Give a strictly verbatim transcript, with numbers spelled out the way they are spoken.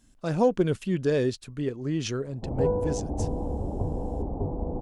I hope in a few days to be at leisure and to make visits.